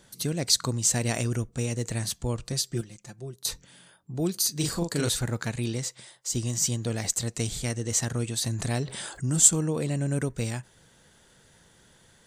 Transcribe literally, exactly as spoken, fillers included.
La excomisaria europea de transportes Violeta Bulc. Bulc dijo que los ferrocarriles siguen siendo la estrategia de desarrollo central no solo en la Unión Europea,